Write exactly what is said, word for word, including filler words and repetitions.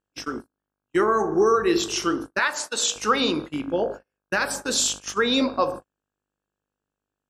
truth. Your word is truth. That's the stream, people. That's the stream of